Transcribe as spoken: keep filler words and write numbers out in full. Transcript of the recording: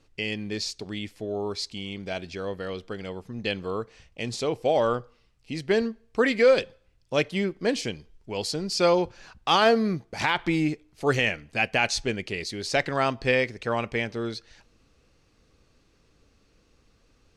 in this three four scheme that Ejiro Evero is bringing over from Denver. And so far, he's been pretty good, like you mentioned, Wilson. So I'm happy for him that that's been the case. He was a second round pick, the Carolina Panthers.